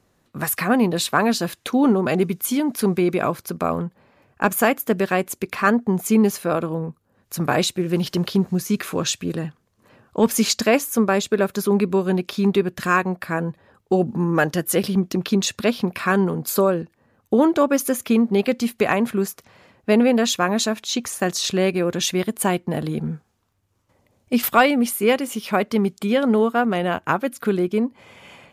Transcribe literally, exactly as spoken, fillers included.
Was kann man in der Schwangerschaft tun, um eine Beziehung zum Baby aufzubauen? Abseits der bereits bekannten Sinnesförderung, zum Beispiel wenn ich dem Kind Musik vorspiele. Ob sich Stress zum Beispiel auf das ungeborene Kind übertragen kann, ob man tatsächlich mit dem Kind sprechen kann und soll und ob es das Kind negativ beeinflusst, wenn wir in der Schwangerschaft Schicksalsschläge oder schwere Zeiten erleben. Ich freue mich sehr, dass ich heute mit dir, Nora, meiner Arbeitskollegin,